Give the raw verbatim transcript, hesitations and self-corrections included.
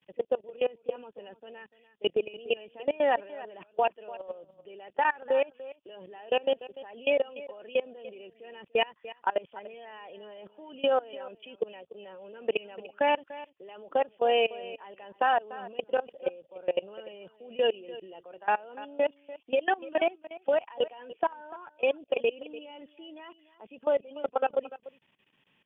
Esto ocurrió, decíamos, en la zona de Pellegrini y Avellaneda, alrededor de las cuatro de la tarde. Los ladrones salieron corriendo en dirección hacia Avellaneda y nueve de julio. Era un chico, una, una, un hombre y una mujer. La mujer fue alcanzada a algunos metros eh, por el nueve de julio y la Cortada Domínguez. Y el hombre fue alcanzado en Pellegrini y Alsina. Allí fue detenido por la policía.